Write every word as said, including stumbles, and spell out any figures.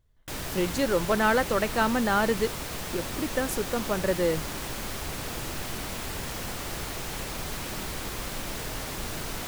Fridge ரொம்ப நாளா துடைக்காம நாறுது. எப்படித்தான் சுத்தம் பண்றது?